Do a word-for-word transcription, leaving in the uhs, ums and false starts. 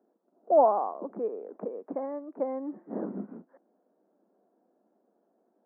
Wow, okay, okay, can, can.